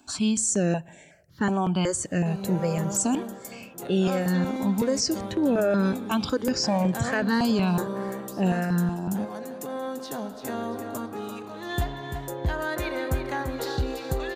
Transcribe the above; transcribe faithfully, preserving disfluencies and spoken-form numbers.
actrice euh, finlandaise euh, Tove Jansson. Et euh, on voulait surtout euh, introduire son travail euh, euh,